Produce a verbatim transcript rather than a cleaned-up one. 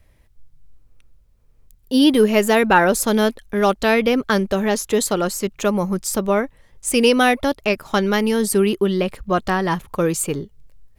ই দুহেজাৰ বাৰ চনত ৰটাৰডেম আন্তঃৰাষ্ট্ৰীয় চলচ্চিত্ৰ মহোৎসৱৰ চিনেমাৰ্টত এক সন্মানীয় জুৰী উল্লেখ বঁটা লাভ কৰিছিল।